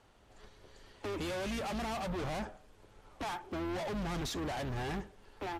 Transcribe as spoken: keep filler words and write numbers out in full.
هي ولي أمرها أبوها وأمها مسؤولة عنها